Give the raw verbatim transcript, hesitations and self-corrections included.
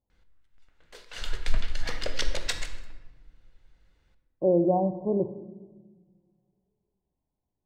Ee, yani şöyle